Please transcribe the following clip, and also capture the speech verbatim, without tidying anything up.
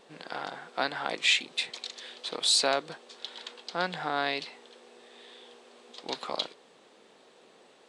uh, unhide sheet. So sub unhide, we'll call it